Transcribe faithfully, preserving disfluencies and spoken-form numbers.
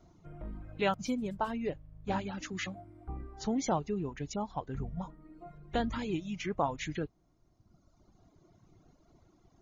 两千年八月，丫丫出生，从小就有着姣好的容貌，但她也一直保持着